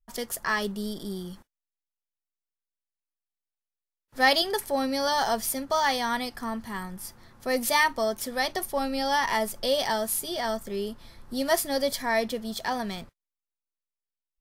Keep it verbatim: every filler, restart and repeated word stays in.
suffix I D E. Writing the formula of simple ionic compounds. For example, to write the formula as A L C L three, you must know the charge of each element.